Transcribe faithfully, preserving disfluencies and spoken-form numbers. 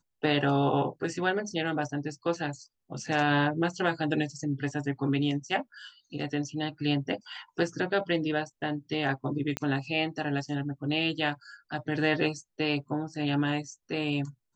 pero pues igual me enseñaron bastantes cosas, o sea, más trabajando en estas empresas de conveniencia y de atención al cliente, pues creo que aprendí bastante a convivir con la gente, a relacionarme con ella, a perder este, ¿cómo se llama? Este